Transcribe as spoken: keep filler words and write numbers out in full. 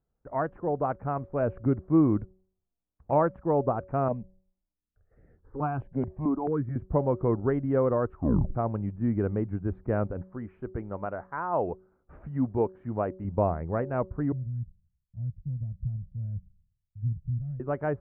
artscroll.com slash good food. artscroll.com slash good food. Always use promo code radio at artscroll dot com. When you do, you get a major discount and free shipping no matter how few books you might be buying. Right now, pre-order artscroll dot com slash good food. Like I